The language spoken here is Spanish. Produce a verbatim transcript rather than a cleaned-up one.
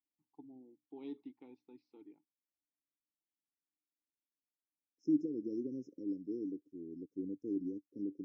como poética esta historia. Sí, claro, ya digamos, hablando de lo que, lo que uno podría, con lo que